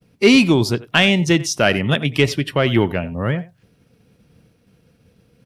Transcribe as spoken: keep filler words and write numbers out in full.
Eagles at A N Z Stadium. Let me guess which way you're going, Maria.